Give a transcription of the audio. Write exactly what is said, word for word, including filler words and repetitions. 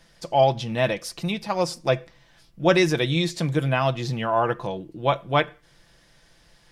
it's all genetics. Can you tell us, like, what is it? I used some good analogies in your article. What, what,